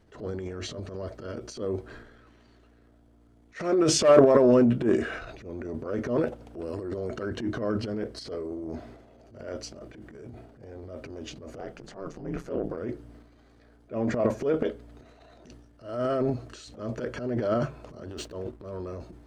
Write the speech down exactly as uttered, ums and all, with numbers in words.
twenty or something like that. So trying to decide what I wanted to do. Do you want to do a break on it? Well, there's only thirty-two cards in it, so that's not too good. And not to mention the fact it's hard for me to fill a break. Don't try to flip it. I'm just not that kind of guy. I just don't, I don't know.